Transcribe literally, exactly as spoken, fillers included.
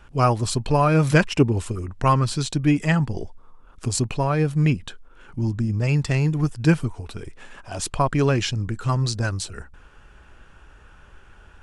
While the supply of vegetable food promises to be ample, the supply of meat will be maintained with difficulty as population becomes denser.